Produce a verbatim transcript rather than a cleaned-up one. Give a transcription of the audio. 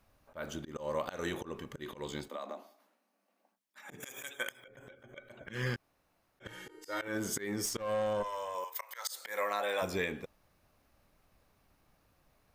Peggio di loro, ero io quello più pericoloso in strada. Cioè, nel senso, proprio a speronare la gente.